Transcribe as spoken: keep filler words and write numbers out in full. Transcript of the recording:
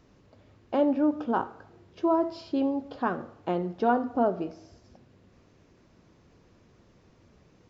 Andrew Clarke Chua Chim Kang and John Purvis